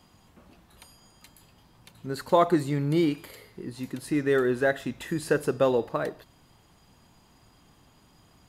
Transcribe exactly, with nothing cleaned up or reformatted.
And this clock is unique. As you can see, there is actually two sets of bellow pipes.